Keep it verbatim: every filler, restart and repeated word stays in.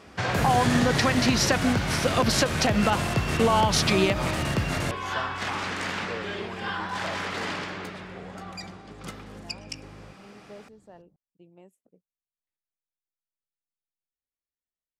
On the twenty-seventh of September last year. Veces al trimestre.